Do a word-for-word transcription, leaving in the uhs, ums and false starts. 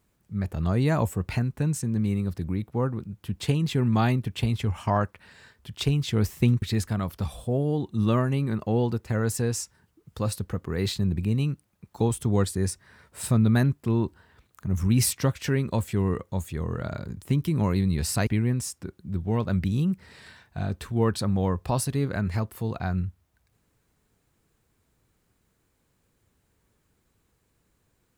metanoia, of repentance in the meaning of the Greek word, to change your mind, to change your heart, to change your thinking, which is kind of the whole learning and all the terraces, plus the preparation in the beginning, goes towards this fundamental kind of restructuring of your of your uh, thinking, or even your experience, the, the world and being, uh, towards a more positive and helpful and